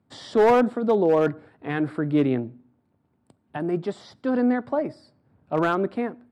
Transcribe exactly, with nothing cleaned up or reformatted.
sword for the Lord and for Gideon. And they just stood in their place around the camp.